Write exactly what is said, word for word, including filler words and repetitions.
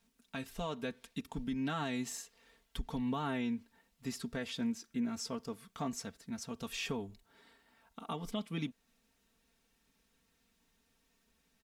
I thought that it could be nice to combine these two passions in a sort of concept, in a sort of show. I was not really